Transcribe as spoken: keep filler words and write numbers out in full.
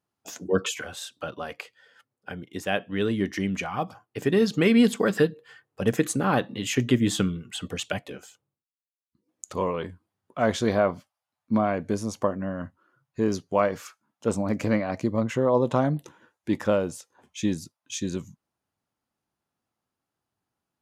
work stress, but like, I mean, is that really your dream job? If it is, maybe it's worth it. But if it's not, it should give you some some perspective. Totally. I actually have my business partner, his wife doesn't like getting acupuncture all the time because she's she's a